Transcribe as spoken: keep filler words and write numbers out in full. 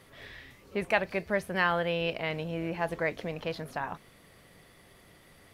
He's got a good personality and he has a great communication style.